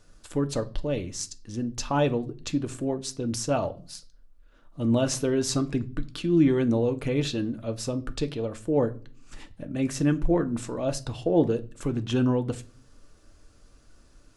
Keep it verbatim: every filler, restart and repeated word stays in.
forts are placed is entitled to the forts themselves, unless there is something peculiar in the location of some particular fort that makes it important for us to hold it for the general defense.